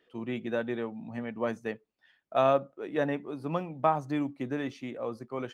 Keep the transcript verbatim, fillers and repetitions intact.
توري کې دا ډېر مهم اډوایس دی. یعنی زمونږ بحث ډېر اوږد کېدلی شي او زه کولی